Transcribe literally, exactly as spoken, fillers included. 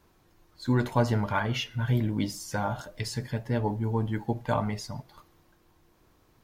Sous le Troisième Reich, Marie-Louise Sarre est secrétaire au bureau du groupe d'Armée Centre.